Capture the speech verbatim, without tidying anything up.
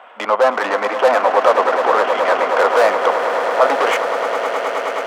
di novembre gli americani hanno votato per porre fine all'intervento.